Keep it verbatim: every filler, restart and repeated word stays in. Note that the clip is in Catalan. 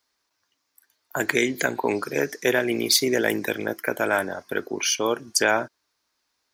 Aquell tan concret era l'inici de la Internet catalana, precursor ja...